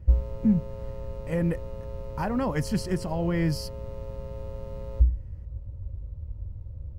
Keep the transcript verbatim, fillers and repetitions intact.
Mm. And I don't know. It's just, it's always...